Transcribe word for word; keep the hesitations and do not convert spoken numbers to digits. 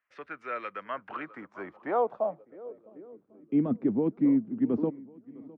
לעשות את זה על אדמה בריטית, זה הפתיע אותך? עם עקבות, כי בסוף